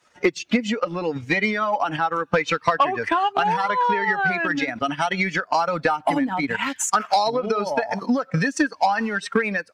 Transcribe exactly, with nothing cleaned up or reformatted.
It gives you a little video on how to replace your cartridges, oh, on, on how to clear your paper jams, on how to use your auto document oh, feeder, on all cool. of those things. Look, this is on your screen. It's